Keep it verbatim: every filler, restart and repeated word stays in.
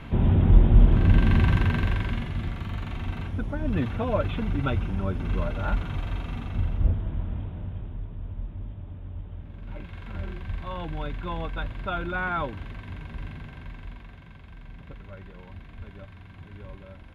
It's a brand new car, it shouldn't be making noises like that. Oh my god, that's so loud! I'll put the radio on, maybe I'll, maybe I'll uh